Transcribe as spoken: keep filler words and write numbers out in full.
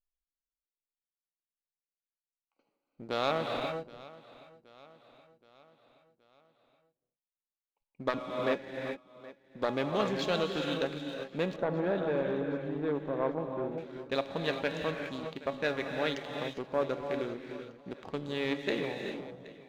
D'accord. Bah, mais, bah, même moi, je suis un autodidacte. Même Samuel, euh, il me disait auparavant que c'est la première personne qui, qui partait avec moi et qui ne peut pas d'après le, le premier essai.